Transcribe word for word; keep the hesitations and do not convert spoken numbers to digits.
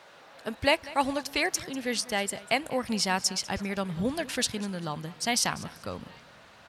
Een plek waar honderdveertig universiteiten en organisaties uit meer dan honderd verschillende landen zijn samengekomen.